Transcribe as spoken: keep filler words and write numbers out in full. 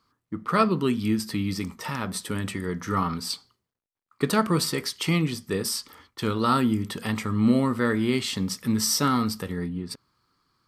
You're probably used to using tabs to enter your drums. Guitar Pro six changes this to allow you to enter more variations in the sounds that you're using.